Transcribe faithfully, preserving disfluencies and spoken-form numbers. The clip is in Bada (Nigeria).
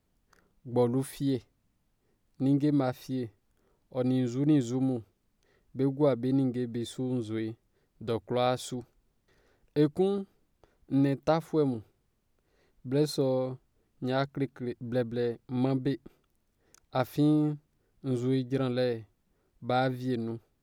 gbɔlufie, niggemafie, ɔnizunuizumo, beguabeniggebesozoe, dɔklɔasu, ekun nnetafuemo, blɛsɔ nyaklekle blɛblɛ mabe, afin nzoe jranlɛɛ baavienu